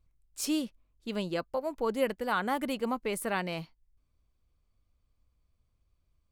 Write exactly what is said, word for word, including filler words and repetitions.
ச்சீ, இவன் எப்பவும் பொது இடத்துல அநாகரிகமா பேசுறானே.